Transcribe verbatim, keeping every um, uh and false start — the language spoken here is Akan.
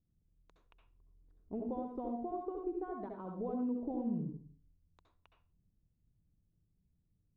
Nkɔnsɔnkɔnsɔn fitaa da aboa no kɔn mu.